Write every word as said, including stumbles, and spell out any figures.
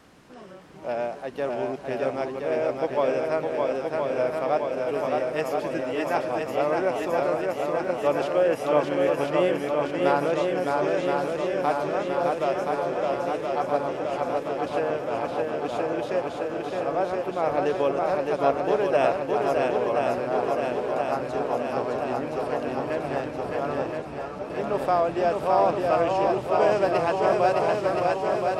اگر ورود پیدا نکنه خب قاعدتاً فقط اسم دیگه نخواهد داشت. دانشگاه اسلامی می‌کنیم معناش معناش حتما اول بشه بشه بشه بشه اول تو مرحله بالاتر تدبر در این نوع فعالیت‌ها برای شروع خوبه ولی حتما باید حتما